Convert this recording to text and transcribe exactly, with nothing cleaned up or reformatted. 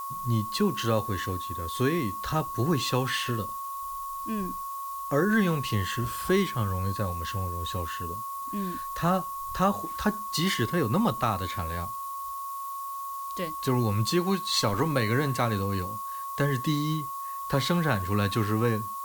你就知道会收集的，所以它不会消失的。嗯，而日用品是非常容易在我们生活中消失的。嗯，它它它即使它有那么大的产量，对，就是我们几乎小时候每个人家里都有，但是第一，它生产出来就是为